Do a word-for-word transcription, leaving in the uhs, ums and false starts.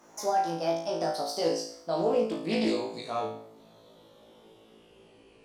That's what you get in terms of stills. Now moving to video, we have